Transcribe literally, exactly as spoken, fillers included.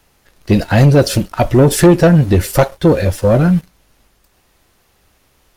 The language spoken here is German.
den Einsatz von Upload-Filtern de facto erfordern?